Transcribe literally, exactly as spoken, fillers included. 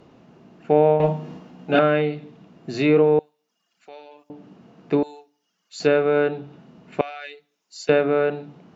four nine zero four two seven five seven